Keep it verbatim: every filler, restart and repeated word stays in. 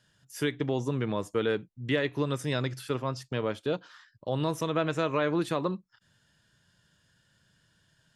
Sürekli bozduğum bir mouse. Böyle bir ay kullanırsın yanındaki tuşları falan çıkmaya başlıyor. Ondan sonra ben mesela Rival'ı çaldım.